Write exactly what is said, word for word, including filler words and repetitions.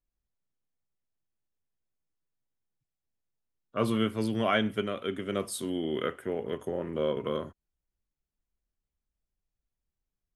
Also wir versuchen einen Winner, äh, Gewinner zu erkor- erkoren da, oder?